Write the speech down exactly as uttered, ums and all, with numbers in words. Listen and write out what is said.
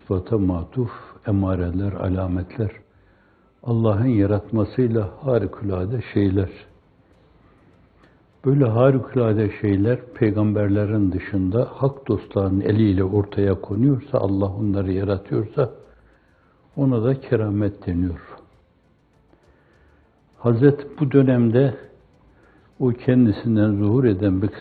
Sıfata matuf emareler, alametler, Allah'ın yaratmasıyla harikulade şeyler. Böyle harikulade şeyler peygamberlerin dışında hak dostlarının eliyle ortaya konuyorsa, Allah onları yaratıyorsa ona da keramet deniyor. Hazret bu dönemde o kendisinden zuhur eden bir